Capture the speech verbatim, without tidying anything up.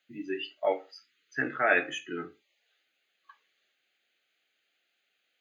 die Sicht aufs Zentralgestirn.